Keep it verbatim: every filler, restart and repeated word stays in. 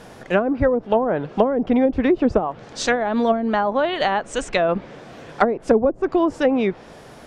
And I'm here with Lauren. Lauren, can you introduce yourself? Sure, I'm Lauren Malhoit at Cisco. All right, so what's the coolest thing you've